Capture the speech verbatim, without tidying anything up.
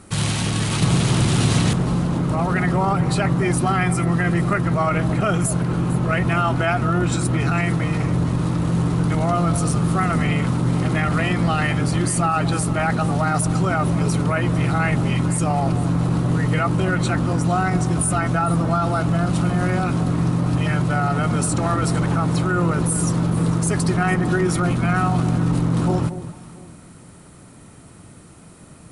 Well, we're going to go out and check these lines, and we're going to be quick about it because right now Baton Rouge is behind me, New Orleans is in front of me, and that rain line, as you saw just back on the last cliff, is right behind me. So we're going to get up there, check those lines, get signed out of the wildlife management area, and uh, then the storm is going to come through. It's sixty-nine degrees right now, cold.